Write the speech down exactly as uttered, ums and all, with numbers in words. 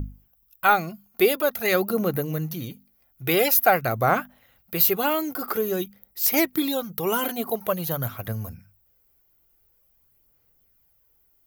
आं बे बाथ्रायाव गोमोदोंमोन दि बे स्टार्टआपआ बेसेबां गोख्रैयै से बिलियन डलारनि कम्पानि जानो हादोंमोन।